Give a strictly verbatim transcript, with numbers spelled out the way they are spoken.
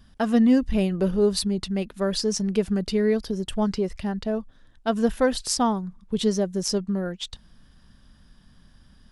Of a new pain behooves me to make verses and give material to the twentieth canto of the first song, which is of the submerged.